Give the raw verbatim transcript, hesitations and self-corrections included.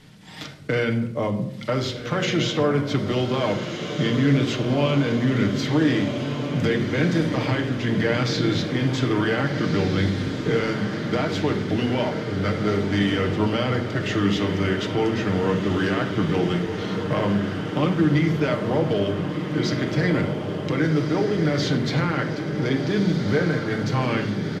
And um, as pressure started to build up in units one and unit three, they vented the hydrogen gases into the reactor building, and that's what blew up. And that, the the uh, dramatic pictures of the explosion were of the reactor building. Um, underneath that rubble is the containment. But in the building that's intact, they didn't vent it in time